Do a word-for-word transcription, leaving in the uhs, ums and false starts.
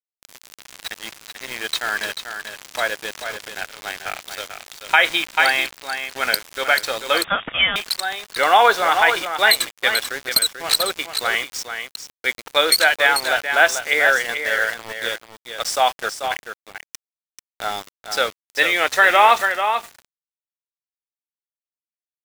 And you continue to turn it, turn it quite a bit, quite a bit at the flame top. So, so high heat flame, flame. You want to go back to a low heat flame. You don't always want a high heat flame chemistry. Chemistry. Low heat flame. Flames. We can close that down, let less air in there, and we'll get a softer, softer flame. Um, so then you want to turn it off. Turn it off.